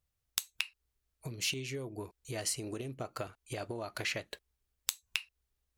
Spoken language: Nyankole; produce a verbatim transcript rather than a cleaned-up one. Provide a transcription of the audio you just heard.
Omushaija ogwo yatsingura empaka yaaba owa kashatu.